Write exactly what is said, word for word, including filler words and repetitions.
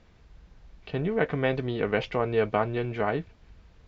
Can YOU recommend Me A Restaurant near Banyan Drive